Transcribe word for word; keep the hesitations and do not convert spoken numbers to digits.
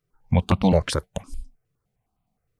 mutta tuloksetta.